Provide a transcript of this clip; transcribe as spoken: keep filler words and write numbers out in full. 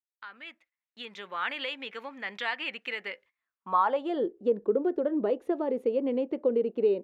அமித், இன்று வானிலை மிகவும் நன்றாக இருக்கிறது. மாலையில் என் குடும்பத்துடன் பைக் சவாரி செய்ய நினைத்துக் கொண்டிருக்கிறேன்.